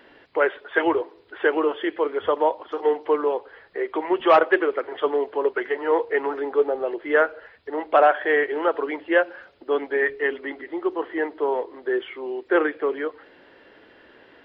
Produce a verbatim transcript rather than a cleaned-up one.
Pues seguro, seguro sí, porque somos somos un pueblo eh, con mucho arte, pero también somos un pueblo pequeño en un rincón de Andalucía, en un paraje, en una provincia donde el veinticinco por ciento de su territorio